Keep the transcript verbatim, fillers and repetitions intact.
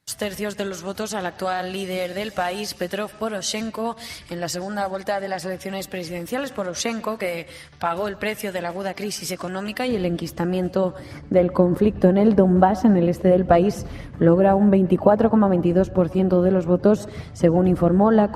Dos tercios de los votos al actual líder del país, Petro Poroshenko, en la segunda vuelta de las elecciones presidenciales. Poroshenko, que pagó el precio de la aguda crisis económica y el enquistamiento del conflicto en el Donbass, en el este del país, logra un veinticuatro coma veintidós por ciento de los votos, según informó la